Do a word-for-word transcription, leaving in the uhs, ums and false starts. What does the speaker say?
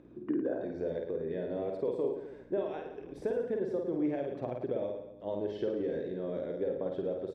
do that. Exactly. Yeah, no, that's cool. So, no, I, center pin is something we haven't talked about on this show yet. You know, I've got a bunch of episodes